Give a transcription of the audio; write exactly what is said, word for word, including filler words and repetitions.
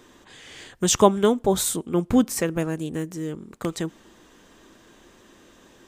Mas como não posso, não pude ser bailarina de contemporâneo,